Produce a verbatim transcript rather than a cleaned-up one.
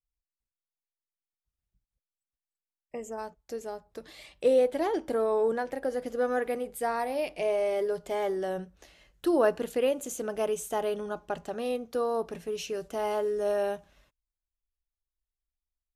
Esatto, esatto. E tra l'altro un'altra cosa che dobbiamo organizzare è l'hotel. Tu hai preferenze se magari stare in un appartamento, o preferisci hotel?